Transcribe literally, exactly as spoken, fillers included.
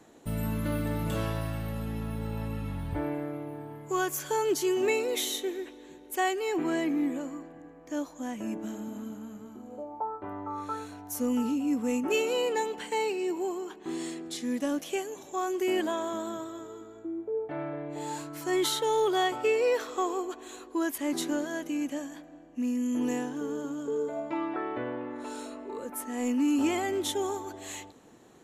我曾经迷失在你温柔的怀抱，总以为你能陪我直到天荒地老。分手了以后，我才彻底的明了，我在你眼中